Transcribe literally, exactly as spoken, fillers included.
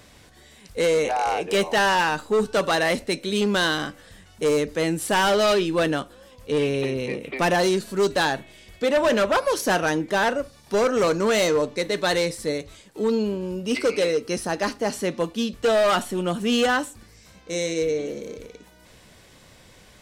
eh, claro. que está justo para este clima eh, pensado y bueno, eh, sí, sí, sí. para disfrutar. Pero bueno, vamos a arrancar por lo nuevo, ¿qué te parece? Un disco sí. que, que sacaste hace poquito, hace unos días, eh,